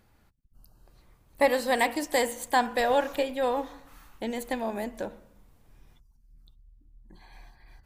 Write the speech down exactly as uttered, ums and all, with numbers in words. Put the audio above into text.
Pero suena que ustedes están peor que yo en este momento.